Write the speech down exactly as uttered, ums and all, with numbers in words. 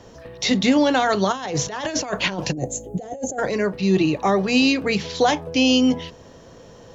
to do in our lives. That is our countenance. That is our inner beauty. Are we reflecting